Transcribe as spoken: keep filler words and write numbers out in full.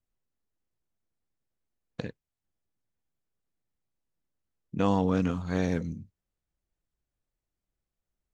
Eh, no, bueno, em,